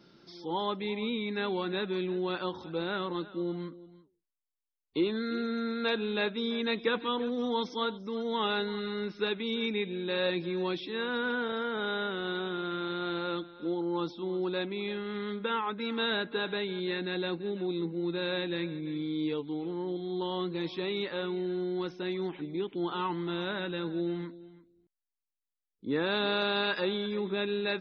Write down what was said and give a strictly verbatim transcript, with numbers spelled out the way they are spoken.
صابرين ونبلو أخباركم إن الذين كفروا وصدوا عن سبيل الله وشاقوا الرسول من بعد ما تبين لهم الهدى لن يضروا الله شيئا وسيحبط أعمالهم يا أيها الذين